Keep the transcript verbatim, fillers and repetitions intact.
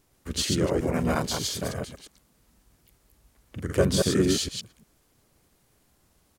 Het Sierra Jonaanse strijd. De bekendste is